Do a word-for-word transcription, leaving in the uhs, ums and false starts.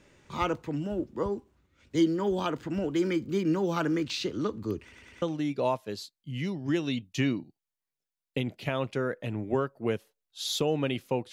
how to promote, bro. They know how to promote. They make they know how to make shit look good. The league office, you really do encounter and work with so many folks